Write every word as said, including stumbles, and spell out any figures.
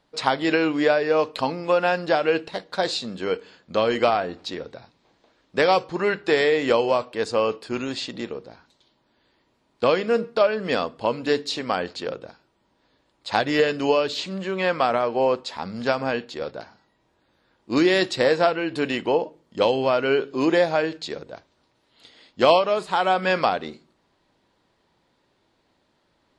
자기를 위하여 경건한 자를 택하신 줄 너희가 알지어다. 내가 부를 때에 여호와께서 들으시리로다. 너희는 떨며 범죄치 말지어다. 자리에 누워 심중에 말하고 잠잠할지어다. 의의 제사를 드리고 여호와를 의뢰할지어다. 여러 사람의 말이